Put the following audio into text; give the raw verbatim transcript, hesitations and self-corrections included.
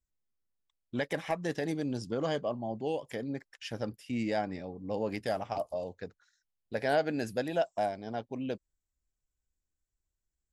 لكن حد تاني بالنسبة له هيبقى الموضوع كأنك شتمتيه يعني، او اللي هو جيتي على حقه او كده. لكن انا بالنسبة لي لا، يعني انا كل